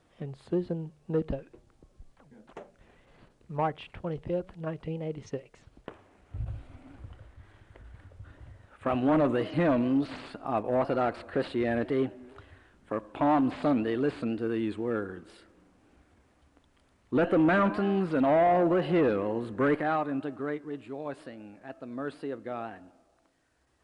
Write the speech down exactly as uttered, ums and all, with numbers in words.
and Susan Muto. March twenty-fifth, nineteen eighty-six. From one of the hymns of Orthodox Christianity for Palm Sunday, listen to these words. Let the mountains and all the hills break out into great rejoicing at the mercy of God.